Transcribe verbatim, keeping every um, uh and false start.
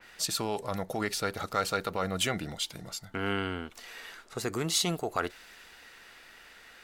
思想あの攻撃されて破壊された場合の準備もしていますね。うん、そして軍事侵攻から